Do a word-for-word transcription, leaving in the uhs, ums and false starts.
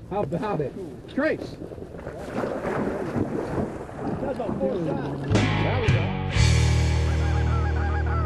How about it? Trace! That's about four shots. There we go.